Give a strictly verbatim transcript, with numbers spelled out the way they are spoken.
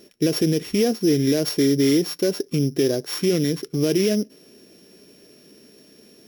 Las energías de enlace de estas interacciones varían